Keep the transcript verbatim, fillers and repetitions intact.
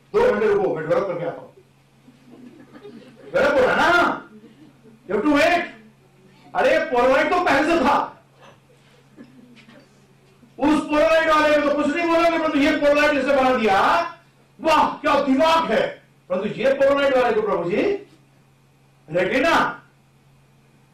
दो घंटे रुको, मैं डेवलप करके आता हूं। डेवलप हो रहा है ना, यू हैव टू वेट। अरे पोलराइड तो पहले से था, उस पोलराइड वाले में तो कुछ नहीं बोलोगे, परंतु ये पोलराइड जिसे बना दिया, वाह क्या दिमाग है। परंतु ये पोलराइड वाले को प्रभु जी रेटिना